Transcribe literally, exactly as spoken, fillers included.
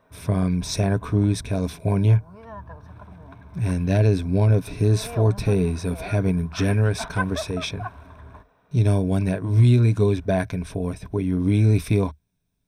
from Santa Cruz, California. And that is one of his fortes of having a generous conversation. You know, one that really goes back and forth, where you really feel